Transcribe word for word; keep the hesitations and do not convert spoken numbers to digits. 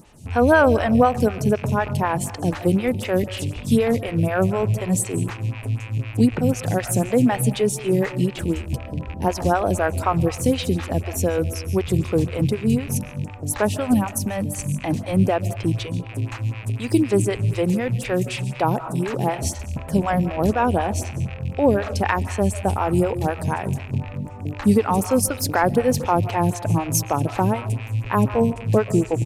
Hello and welcome to the podcast of Vineyard Church here in Maryville, Tennessee. We post our Sunday messages here each week, as well as our conversations episodes, which include interviews, special announcements, and in-depth teaching. You can visit vineyard church dot U S to learn more about us or to access the audio archive. You can also subscribe to this podcast on Spotify, Apple, or Google